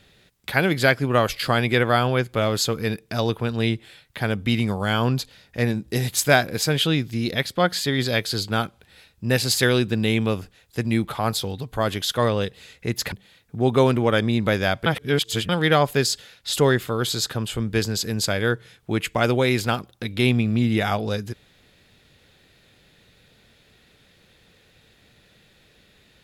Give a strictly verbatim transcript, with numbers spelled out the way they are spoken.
kind of exactly what I was trying to get around with, but I was so eloquently kind of beating around. And it's that essentially the Xbox Series X is not necessarily the name of the new console, the Project Scarlet. It's We'll go into what I mean by that. But I'm going to read off this story first. This comes from Business Insider, which, by the way, is not a gaming media outlet.